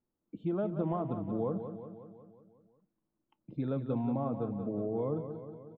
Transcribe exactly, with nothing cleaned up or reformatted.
He left the motherboard. He left the motherboard.